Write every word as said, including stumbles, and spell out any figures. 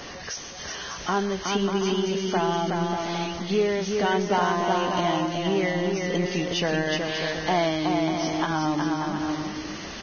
on the T V from years gone by and years in future, and um,